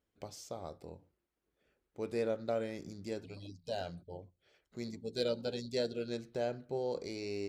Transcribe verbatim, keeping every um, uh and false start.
Passato. Poter andare indietro nel tempo. Quindi poter andare indietro nel tempo e